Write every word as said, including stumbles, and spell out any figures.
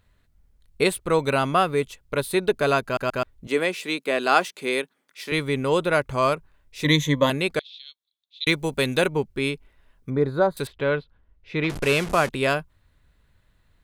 ਇਸ ਪ੍ਰੋਗਰਾਮਾਂ ਵਿੱਚ ਪ੍ਰਸਿੱਧ ਕਲਾਕਾਰ ਜਿਵੇਂ ਸ਼੍ਰੀ ਕੈਲਾਸ਼ ਖੇਰ, ਸ਼੍ਰੀ ਵਿਨੋਦ ਰਾਠੌਰ, ਸ਼੍ਰੀ ਸ਼ਿਬਾਨੀ ਕਸ਼ਅਪ, ਸ਼੍ਰੀ ਭੁਪਿੰਦਰ ਭੁੱਪੀ, ਮਿਰਜ਼ਾ ਸਿਸਟਰਜ਼, ਸ਼੍ਰੀ ਪ੍ਰੇਮ ਭਾਟੀਆ